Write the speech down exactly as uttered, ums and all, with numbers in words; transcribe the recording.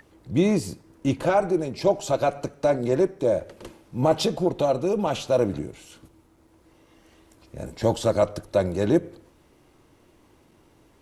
Biz Icardi'nin çok sakatlıktan gelip de maçı kurtardığı maçları biliyoruz. Yani çok sakatlıktan gelip